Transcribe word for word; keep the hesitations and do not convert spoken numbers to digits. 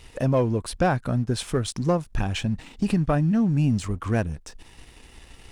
M O looks back on this first love passion. He can by no means regret it.